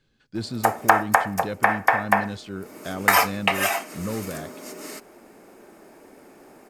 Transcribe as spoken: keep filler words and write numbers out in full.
This is according to Deputy Prime Minister Alexander Novak.